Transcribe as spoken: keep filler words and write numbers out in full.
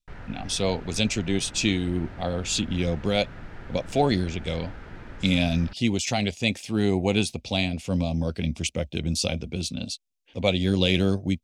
now. So was introduced to our C E O, Brett, about four years ago. And he was trying to think through what is the plan from a marketing perspective inside the business. About a year later, we